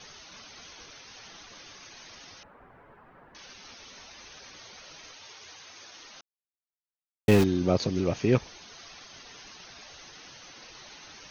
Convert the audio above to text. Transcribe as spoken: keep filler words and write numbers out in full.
El bastón del vacío.